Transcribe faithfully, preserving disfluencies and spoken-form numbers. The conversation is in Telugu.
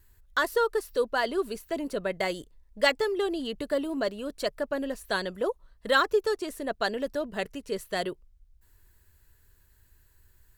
అశోక స్థూపాలు విస్తరించబడ్డాయి, గతంలోని ఇటుకలు మరియు చెక్క పనుల స్థానంలో రాతితో చేసిన పనులతో భర్తీ చేస్తారు.